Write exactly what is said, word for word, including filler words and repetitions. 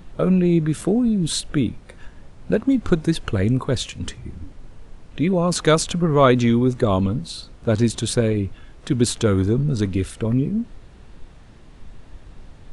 Only before you speak, let me put this plain question to you. Do you ask us to provide you with garments, that is to say, to bestow them as a gift on you?